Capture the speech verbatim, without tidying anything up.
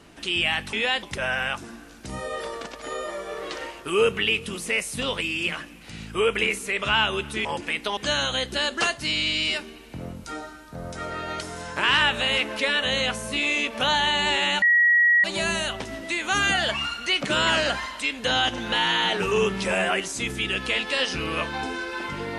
Qui a tué un cœur? Oublie tous ces sourires, oublie ces bras où tu rompais ton cœur et te blottir. Avec un air supérieur, tu voles, décolles, tu me donnes mal au cœur. Il suffit de quelques jours